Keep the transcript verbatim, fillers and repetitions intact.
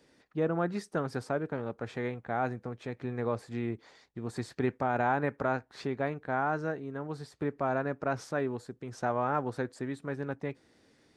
E era uma distância, sabe, Camila, para chegar em casa, então tinha aquele negócio de, de você se preparar, né, para chegar em casa e não você se preparar, né, para sair. Você pensava, ah, vou sair do serviço, mas ainda tem